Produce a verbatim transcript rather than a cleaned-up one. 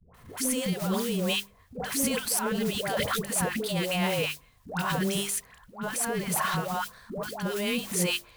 تفسیر بغوی میں تفسیر الثعلبی کا اختصار کیا گیا ہے۔ احادیث، آثار صحابہ و تابعین سے